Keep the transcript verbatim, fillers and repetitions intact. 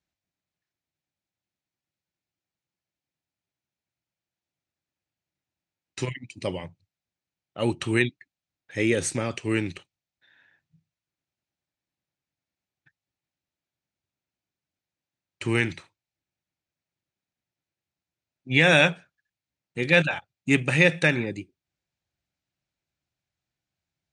تورنتو طبعا، او تورنتو. هي اسمها تورنتو. تورنتو. يا يا جدع، يبقى هي التانية دي.